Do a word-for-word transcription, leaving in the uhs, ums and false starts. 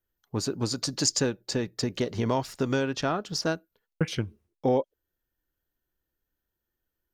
Was it was it to, just to, to to get him off the murder charge? Was that Christian? Or